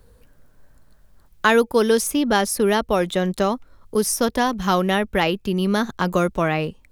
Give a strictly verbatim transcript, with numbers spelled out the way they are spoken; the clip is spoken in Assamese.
আৰু কলচি বা চূড়া পৰ্যন্ত উচ্চতা ভাওনাৰ প্ৰায় তিনিমাহ আগৰ পৰাই